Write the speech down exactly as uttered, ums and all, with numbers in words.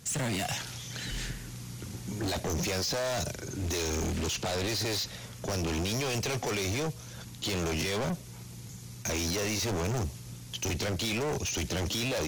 extraviada. La confianza de los padres es cuando el niño entra al colegio, quien lo lleva, ahí ya dice, bueno, estoy tranquilo, estoy tranquila,